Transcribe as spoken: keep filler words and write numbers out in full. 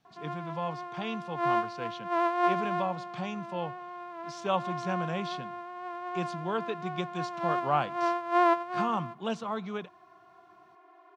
if it involves painful conversation, if it involves painful self-examination, it's worth it to get this part right. Come, let's argue it.